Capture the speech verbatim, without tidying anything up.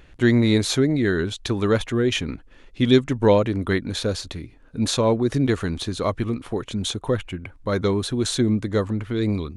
During the ensuing years, till the Restoration, he lived abroad in great necessity, and saw with indifference his opulent fortune sequestered by those who assumed the government of England.